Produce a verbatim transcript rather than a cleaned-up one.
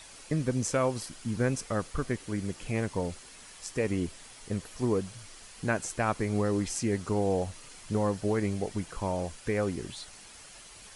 In themselves, events are perfectly mechanical, steady, and fluid, not stopping where we see a goal, nor avoiding what we call failures.